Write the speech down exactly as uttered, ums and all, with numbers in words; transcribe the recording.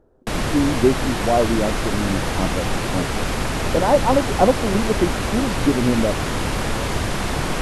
See, this is why we actually need this contract. And I, I, don't, I don't believe that they should have given him that